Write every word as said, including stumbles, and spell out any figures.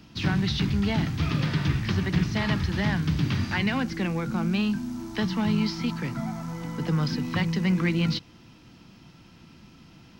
Strongest you can get. Because if it can stand up to them, I know it's gonna work on me. That's why I use Secret, with the most effective ingredients.